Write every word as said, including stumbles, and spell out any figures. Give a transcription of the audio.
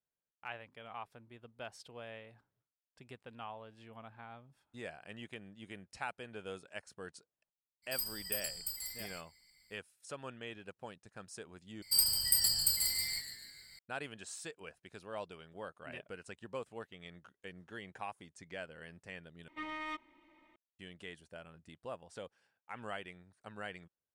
I think, can often be the best way to get the knowledge you want to have. Yeah, and you can you can tap into those experts every day. Yeah. You know, if someone made it a point to come sit with you, not even just sit with, because we're all doing work, right? Yeah. But it's like you're both working in in green coffee together in tandem. You know, you engage with that on a deep level. So I'm writing. I'm writing.